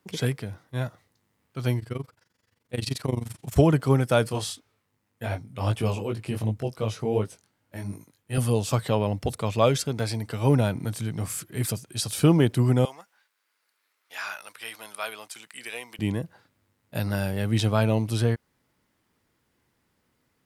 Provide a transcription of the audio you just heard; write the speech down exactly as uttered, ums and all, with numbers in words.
Zeker, ja. Dat denk ik ook. Ja, je ziet gewoon, voor de coronatijd was... Ja, dan had je wel eens ooit een keer van een podcast gehoord. En heel veel zag je al wel een podcast luisteren. Daar is in de corona natuurlijk nog... Heeft dat, is dat veel meer toegenomen. Ja, en op een gegeven moment, wij willen natuurlijk iedereen bedienen. En uh, ja, wie zijn wij dan om te zeggen...